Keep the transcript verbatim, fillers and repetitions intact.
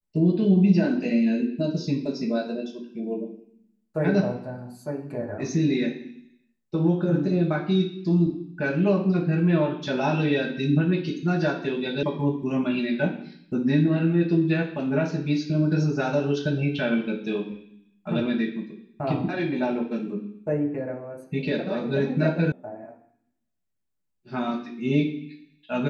तो वो तो वो भी जानते हैं यार, इतना तो सिंपल सी बात है, मैं झूठ क्यों बोलूं। है सही ना। बात है, सही कह रहे हो। इसीलिए तो वो करते हम्म। हैं। बाकी तुम कर लो अपना घर में और चला लो यार। दिन भर में कितना जाते होगे अगर पकड़ो पूरा महीने का, तो दिन भर में तुम जो है पंद्रह से बीस किलोमीटर से ज्यादा रोज का नहीं ट्रैवल करते होगे, अगर मैं देखूँ तो। कितना हाँ, भी मिला लो, कर लो। सही कह रहे हो, बस ठीक है, तो इतना अगर इतना ही इतना ज्यादा कर, लगता है यार। हाँ तो एक, अगर